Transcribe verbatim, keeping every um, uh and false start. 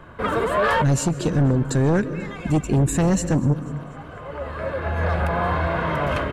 Wy sykje in monteur dy't yn fêste